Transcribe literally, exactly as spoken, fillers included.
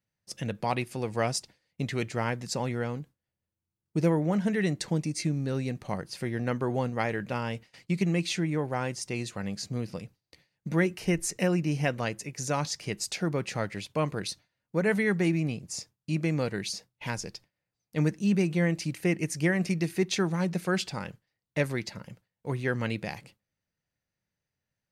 and a body full of rust into a drive that's all your own? With over one hundred twenty-two million parts for your number one ride or die, you can make sure your ride stays running smoothly. Brake kits, L E D headlights, exhaust kits, turbochargers, bumpers, whatever your baby needs, eBay Motors has it. And with eBay Guaranteed Fit, it's guaranteed to fit your ride the first time, every time, or your money back.